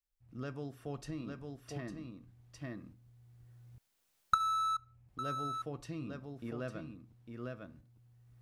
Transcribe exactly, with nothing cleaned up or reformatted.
Level fourteen. Level fourteen. ten. Level fourteen. Level eleven. eleven.